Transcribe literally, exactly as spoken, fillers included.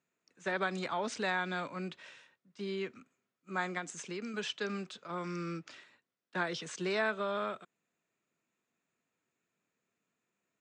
selber nie auslerne und die mein ganzes Leben bestimmt, ähm, da ich es lehre.